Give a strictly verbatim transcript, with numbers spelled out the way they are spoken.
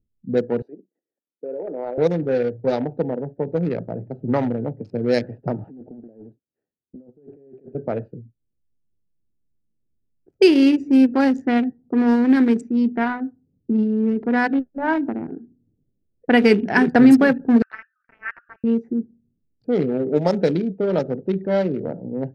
de por sí. Pero bueno, algo donde podamos tomarnos fotos y aparezca su nombre, ¿no? Que se vea que estamos en un cumpleaños. No sé qué, qué te parece. Sí, sí, puede ser. Como una mesita y decorarla para, para que ah, Sí, sí, también puede sí. como que sí, sí. Sí, un un mantelito, la tortica y bueno,